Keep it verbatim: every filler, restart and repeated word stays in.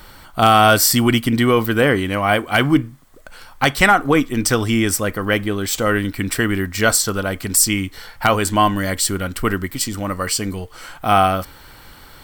uh, see what he can do over there. You know, I, I would, I cannot wait until he is like a regular starting contributor, just so that I can see how his mom reacts to it on Twitter, because she's one of our single, uh,